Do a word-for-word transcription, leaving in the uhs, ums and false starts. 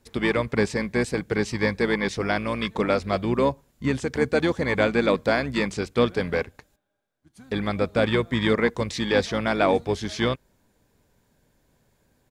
Estuvieron presentes el presidente venezolano Nicolás Maduro y el secretario general de la OTAN, Jens Stoltenberg. El mandatario pidió reconciliación a la oposición